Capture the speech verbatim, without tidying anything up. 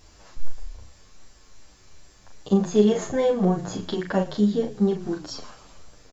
интересные мультики какие нибудь